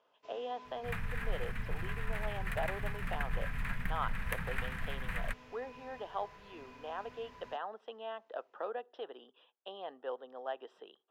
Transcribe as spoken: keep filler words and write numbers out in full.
A S A is committed to leaving the land better than we found it, not simply maintaining it. We're here to help you navigate the balancing act of productivity and building a legacy.